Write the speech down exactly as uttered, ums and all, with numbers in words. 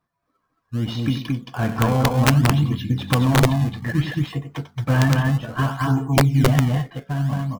They speak a God language which belongs to the acoustic branch of Afro-Asiatic family.